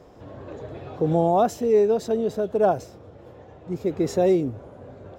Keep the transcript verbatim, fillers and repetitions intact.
Como hace dos años atrás dije que Saín